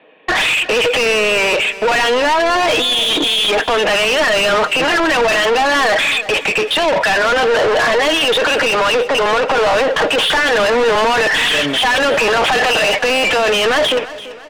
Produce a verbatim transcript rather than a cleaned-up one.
este, guarangada y, y espontaneidad, digamos, que no es una guarangada este, que choca, ¿no? No, a nadie, yo creo que le molesta el humor cordobés porque es sano, es un humor sano que no falta el respeto ni demás.